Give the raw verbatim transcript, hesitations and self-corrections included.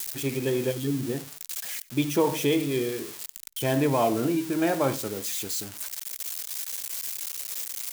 bu şekilde ilerleyince birçok şey e, kendi varlığını yitirmeye başladı açıkçası.